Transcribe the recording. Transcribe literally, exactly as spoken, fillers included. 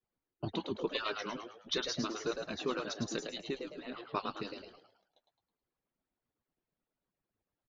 En tant que premier adjoint, James Marsden assure la responsabilité de maire par intérim.